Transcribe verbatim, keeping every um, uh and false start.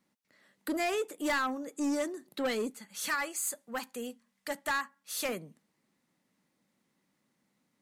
Gwneud iawn un dweud llais wedi gyda llyn.